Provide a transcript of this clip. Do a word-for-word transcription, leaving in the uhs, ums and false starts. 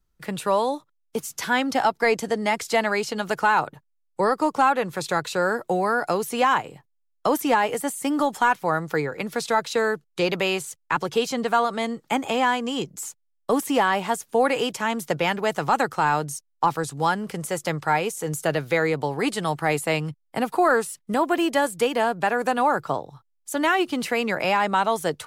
Control? It's time to upgrade to the next generation of the cloud. Oracle Cloud Infrastructure, or O C I. O C I is a single platform for your infrastructure, database, application development, and A I needs. O C I has four to eight times the bandwidth of other clouds, offers one consistent price instead of variable regional pricing, and of course, nobody does data better than Oracle. So now you can train your A I models at